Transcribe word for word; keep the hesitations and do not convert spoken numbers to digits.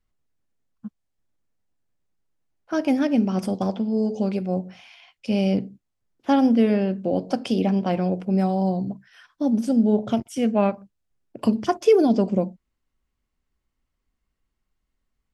하긴 하긴 맞아. 나도 거기 뭐 이렇게 사람들 뭐 어떻게 일한다 이런 거 보면 막, 아 무슨 뭐 같이 막 거기 파티 문화도 그렇고